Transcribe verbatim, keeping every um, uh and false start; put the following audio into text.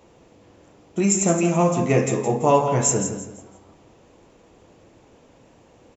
Please tell me how to get to Opal Crescent.